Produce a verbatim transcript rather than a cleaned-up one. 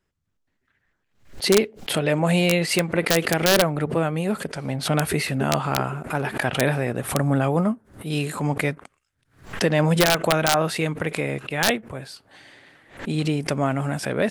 Sí, solemos ir siempre que hay carrera, un grupo de amigos que también son aficionados a, a las carreras de, de Fórmula Uno y como que tenemos ya cuadrado siempre que, que hay, pues ir y tomarnos una cerveza.